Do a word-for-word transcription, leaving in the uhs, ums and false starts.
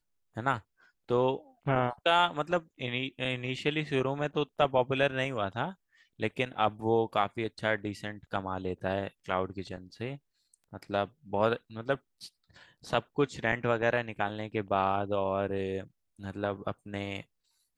है ना। तो हाँ उसका मतलब इनिशियली शुरू में तो उतना पॉपुलर नहीं हुआ था, लेकिन अब वो काफी अच्छा डिसेंट कमा लेता है क्लाउड किचन से। मतलब बहुत मतलब सब कुछ रेंट वगैरह निकालने के बाद, और मतलब अपने